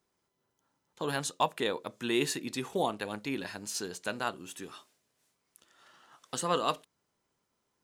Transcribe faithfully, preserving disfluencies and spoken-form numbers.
så var det hans opgave at blæse i det horn, der var en del af hans standardudstyr. Og så var det op